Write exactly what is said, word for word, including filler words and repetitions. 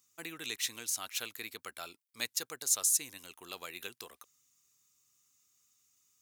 പരിപാടിയുടെ ലക്ഷ്യങ്ങൾ സാക്ഷാത്കരിക്കപ്പെട്ടാൽ മെച്ചപ്പെട്ട സസ്യ ഇനങ്ങൾക്കുള്ള വഴികൾ തുറക്കും.